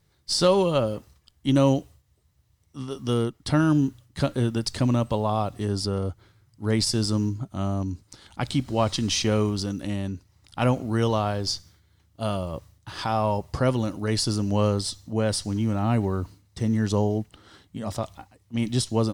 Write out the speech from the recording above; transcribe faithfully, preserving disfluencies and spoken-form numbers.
So, uh, you know, the, the term co- that's coming up a lot is uh, racism. Um, I keep watching shows and, and I don't realize uh, how prevalent racism was, Wes, when you and I were ten years old. You know, I thought, I mean, it just wasn't